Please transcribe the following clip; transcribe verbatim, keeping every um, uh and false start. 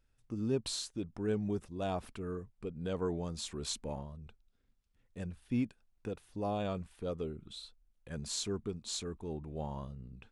the lips that brim with laughter but never once respond, and feet that fly on feathers and serpent-circled wand.